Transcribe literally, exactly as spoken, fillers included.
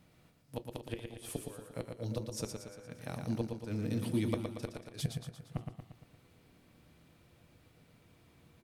wat, wat regels voor, uh, omdat het uh, ja, omdat het in een goede baan is.